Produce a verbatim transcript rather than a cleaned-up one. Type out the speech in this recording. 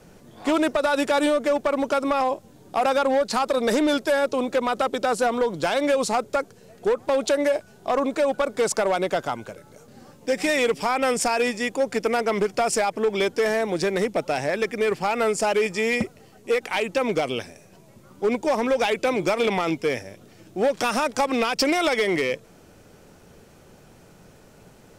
क्यों नहीं पदाधिकारियों के ऊपर मुकदमा हो, और अगर वो छात्र नहीं मिलते हैं तो उनके माता पिता से हम लोग जाएंगे, उस हद तक कोर्ट पहुंचेंगे और उनके ऊपर केस करवाने का काम करेंगे। देखिए, इरफान अंसारी जी को कितना गंभीरता से आप लोग लेते हैं मुझे नहीं पता है, लेकिन इरफान अंसारी जी एक आइटम गर्ल है, उनको हम लोग आइटम गर्ल मानते हैं। वो कहाँ कब नाचने लगेंगे